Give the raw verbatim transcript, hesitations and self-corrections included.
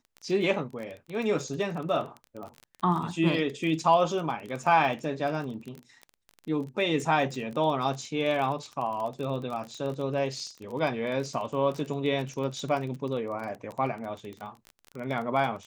其实也很贵，因为你有时间成本嘛，对吧？啊，你去去超市买一个菜，再加上你平又备菜解冻，然后切，然后炒，最后对吧？吃了之后再洗，我感觉少说这中间除了吃饭那个步骤以外，得花两个小时以上，可能两个半小时。